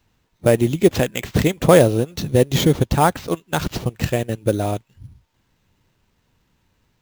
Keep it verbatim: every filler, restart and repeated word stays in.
Weil die Liegezeiten extrem teuer sind, werden die Schiffe tags und nachts von Kränen beladen.